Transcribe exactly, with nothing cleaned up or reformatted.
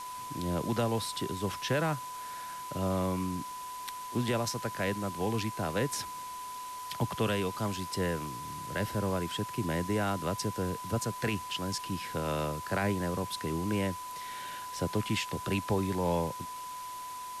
udalosť zo včera. Um, udiala sa taká jedna dôležitá vec, o ktorej okamžite referovali všetky médiá. dvadsaťtri členských uh, krajín Európskej únie sa totiž to pripojilo